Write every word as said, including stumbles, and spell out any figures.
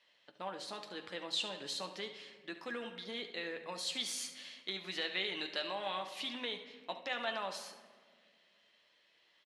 Maintenant, le centre de prévention et de santé de Colombier euh, en Suisse. Et vous avez notamment hein, filmé en permanence